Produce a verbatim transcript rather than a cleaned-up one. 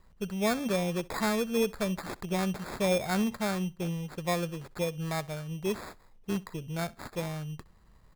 But one day the cowardly apprentice began to say unkind things of Oliver's dead mother, and this he could not stand.